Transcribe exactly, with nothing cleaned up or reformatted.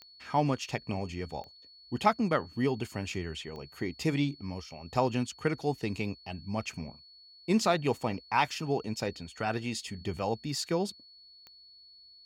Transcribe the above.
how much technology evolved. We're talking about real differentiators here, like creativity, emotional intelligence, critical thinking, and much more. Inside, you'll find actionable insights and strategies to develop these skills.